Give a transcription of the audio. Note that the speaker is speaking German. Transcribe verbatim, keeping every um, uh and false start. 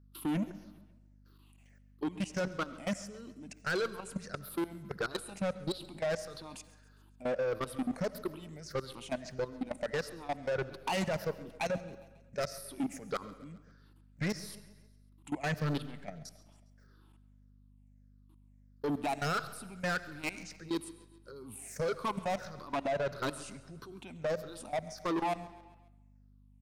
fünf und ich dann beim Essen mit allem, was mich am Film begeistert hat, nicht begeistert hat, äh, was mir im Kopf geblieben ist, was ich wahrscheinlich morgen wieder vergessen haben werde, mit all davon, mit allem das zu infodanken, bis du einfach nicht mehr kannst. Um danach zu bemerken, hey, ich bin jetzt äh, vollkommen wach, habe aber leider dreißig I Q-Punkte im Laufe des Abends verloren,